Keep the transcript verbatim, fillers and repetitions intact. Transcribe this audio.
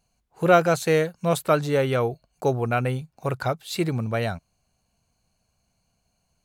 हुरागासे नष्टालजियायाव गब'नानै हरखाब सिरिमोनबाय आं।